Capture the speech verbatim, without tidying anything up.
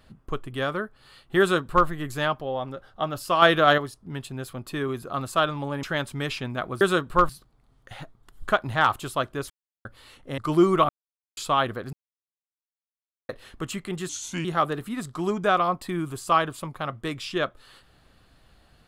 put together. Here's a perfect example on the on the side. I always mention this one too. Is on the side of the Millennium transmission that was here's a perfect cut in half, just like this, and glued on the side of it. But you can just see how that if you just glued that onto the side of some kind of big ship,